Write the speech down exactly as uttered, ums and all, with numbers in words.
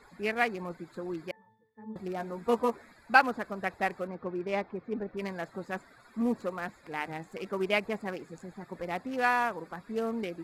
tierra y hemos dicho, uy, ya estamos liando un poco, vamos a contactar con Ecovidea, que siempre tienen las cosas mucho más claras. Ecovidea, ya sabéis, es esa cooperativa, agrupación de